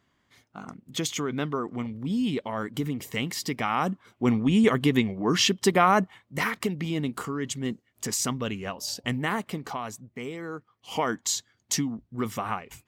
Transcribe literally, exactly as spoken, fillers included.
Um, just to remember, when we are giving thanks to God, when we are giving worship to God, that can be an encouragement to somebody else, and that can cause their hearts to revive.